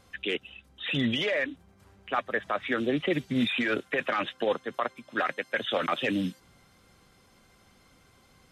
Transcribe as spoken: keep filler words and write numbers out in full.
que si bien la prestación del servicio de transporte particular de personas en un